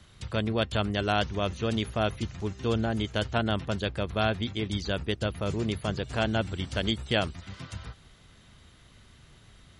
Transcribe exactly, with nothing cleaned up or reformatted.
Ka ny ohatra amin'ny alahady avy zao ny fahafitopolo taona ny tantana amin'ny mpanjakavavy Elizabeth faharoa ny fanjakana Britanika.